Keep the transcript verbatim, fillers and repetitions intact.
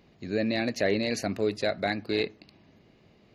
ഇതുതന്നെയാണ് ചൈനയിൽ സംഭവിച്ച ബാങ്ക്വേ